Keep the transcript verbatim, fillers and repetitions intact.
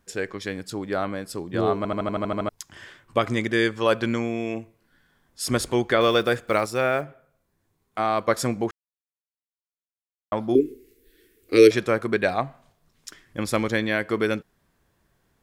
co, jako, že něco uděláme, co uděláme. No. Pak někdy v lednu jsme spolu kalili tady v Praze a pak jsem mu pouštěl album, takže to jakoby dá. Jen samozřejmě jakoby ten